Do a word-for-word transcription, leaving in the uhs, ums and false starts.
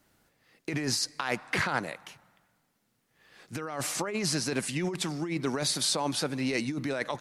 It is iconic. There are phrases that if you were to read the rest of Psalm seventy-eight, you would be like, okay,